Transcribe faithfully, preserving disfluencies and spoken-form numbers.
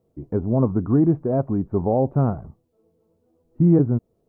as one of the greatest athletes of all time. He has